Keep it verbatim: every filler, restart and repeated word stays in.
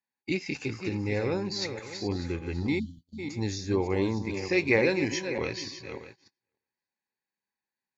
I tikkelt-nniḍen skeffu lebni n tnezduɣin deg taggara n useggas.